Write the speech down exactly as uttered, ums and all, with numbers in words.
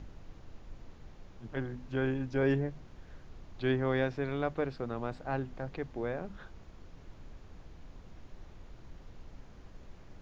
Pues yo, yo dije, yo dije, voy a ser la persona más alta que pueda.